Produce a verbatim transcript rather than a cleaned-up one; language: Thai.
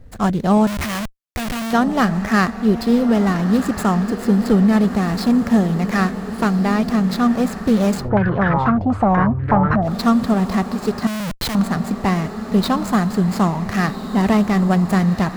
Audio นะคะย้อนหลังค่ะอยู่ที่เวลา ยี่สิบสองนาฬิกา นาฬิกาเช่นเคยนะคะฟังได้ทางช่อง เอส บี เอส Radio ช่องที่สองฟังผ่านช่องโทรทัศน์ดิจิทัลช่องสามสิบแปดหรือช่องสามศูนย์สองค่ะและรายการวันจันทร์กับ